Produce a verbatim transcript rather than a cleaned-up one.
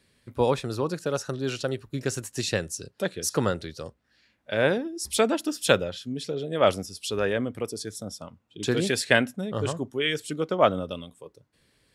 po osiem złotych teraz handlujesz rzeczami po kilkaset tysięcy. Tak jest. Skomentuj to. E, sprzedaż to sprzedaż. Myślę, że nieważne co sprzedajemy, proces jest ten sam. Czyli, Czyli? ktoś jest chętny, Aha. ktoś kupuje i jest przygotowany na daną kwotę.